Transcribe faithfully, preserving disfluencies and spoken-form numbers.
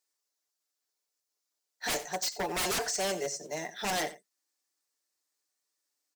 はい、はちこ、まあ、約せんえんですね。はい。